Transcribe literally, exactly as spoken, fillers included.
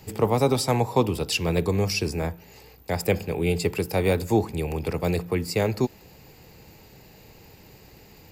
Wprowadza do samochodu zatrzymanego mężczyznę. Następne ujęcie przedstawia dwóch nieumundurowanych policjantów